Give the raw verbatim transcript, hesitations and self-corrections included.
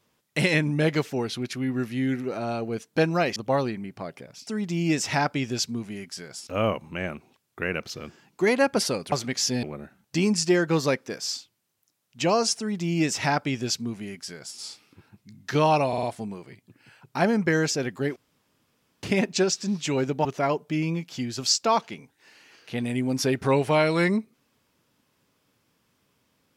and Megaforce, which we reviewed uh, with Ben Rice, the Barley and Me podcast. three D is happy this movie exists. Oh, man. Great episode. Great episodes. Cosmic Sin. Winner. Dean's Dare goes like this. Jaws three D is happy this movie exists. God-awful movie. I'm embarrassed at a great... Can't just enjoy the ball without being accused of stalking. Can anyone say profiling?